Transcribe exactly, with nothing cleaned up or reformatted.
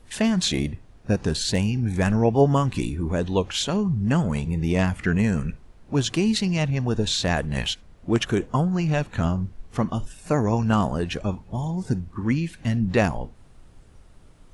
fancied that the same venerable monkey who had looked so knowing in the afternoon was gazing at him with a sadness which could only have come from a thorough knowledge of all the grief and doubt